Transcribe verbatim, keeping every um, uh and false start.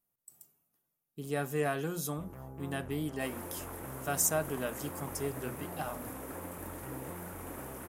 Il y avait à Leuzon une abbaye laïque, vassale de la vicomté de Béarn.